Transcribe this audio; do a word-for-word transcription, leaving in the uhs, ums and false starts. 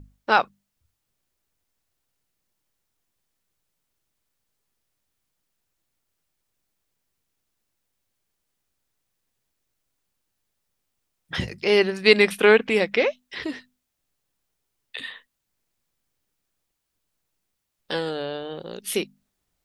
Ah, ¿eres bien extrovertida, qué? Ah, sí.